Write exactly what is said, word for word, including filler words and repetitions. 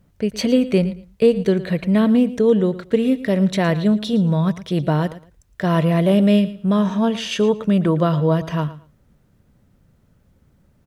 पिछले दिन एक दुर्घटना में दो लोकप्रिय कर्मचारियों की मौत के बाद कार्यालय में माहौल शोक में डूबा हुआ था।